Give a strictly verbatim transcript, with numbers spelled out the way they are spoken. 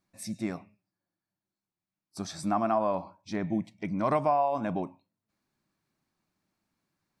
cítil. Což znamenalo, že je buď ignoroval, nebo